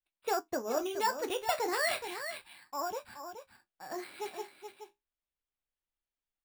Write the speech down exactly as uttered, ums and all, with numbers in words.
ちょっとウォーミングアップできたかな？あれあれ